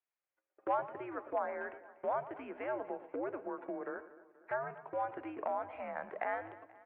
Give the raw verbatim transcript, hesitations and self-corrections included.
Quantity required, quantity available for the work order, current quantity on hand, and